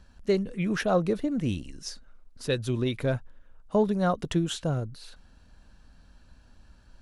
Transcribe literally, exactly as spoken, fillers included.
"Then you shall give him these," said Zuleika, holding out the two studs.